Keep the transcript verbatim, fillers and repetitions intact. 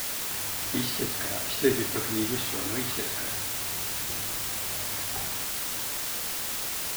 いち節から、出エジプト記にじゅっ章のいち節から。